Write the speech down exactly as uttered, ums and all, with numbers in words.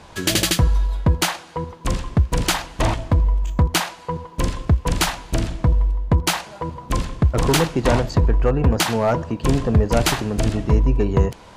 हुकूमत की जानिब से पेट्रोलियम मसनूआत की कीमत में इजाफे की मंजूरी दे दी गई है।